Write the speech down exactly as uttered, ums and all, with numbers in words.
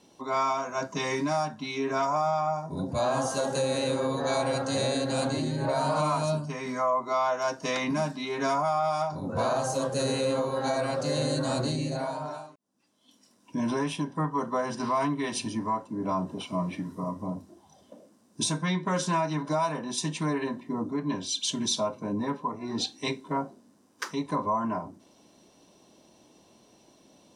Yogaratena Diraha Upasate Yogaratena Diraha Upasate Yogaratena Diraha Upasate Yogaratena Diraha. Translation purport by His Divine Grace Sri Bhaktivedanta Swami Srila Prabhupada. The Supreme Personality of Godhead is situated in pure goodness, Sudasattva, and therefore He is Eka, Eka Varna.